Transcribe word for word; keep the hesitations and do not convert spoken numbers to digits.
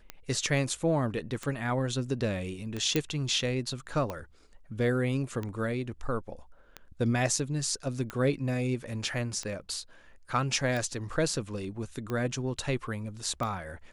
is transformed at different hours of the day into shifting shades of color, varying from gray to purple. The massiveness of the great nave and transepts contrast impressively with the gradual tapering of the spire,